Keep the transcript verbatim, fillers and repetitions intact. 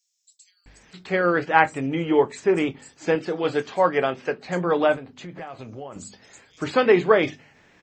terrorist act in New York City since it was a target on September eleventh, two thousand one. For Sunday's race,